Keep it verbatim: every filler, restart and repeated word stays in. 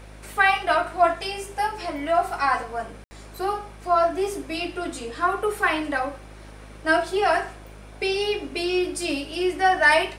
Find out what is the value of R one. So for this B to G, how to find out? Now here P B G is the right